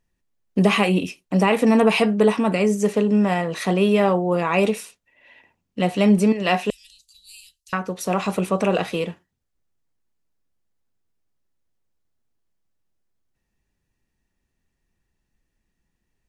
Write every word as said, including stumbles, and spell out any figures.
ده حقيقي. انت عارف ان انا بحب لاحمد عز فيلم الخلية وعارف، الافلام دي من الافلام بتاعته بصراحة في الفترة الأخيرة.